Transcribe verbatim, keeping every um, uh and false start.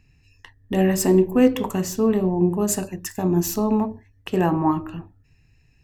Darasani kwetu Kasule huongoza katika masomo kila mwaka.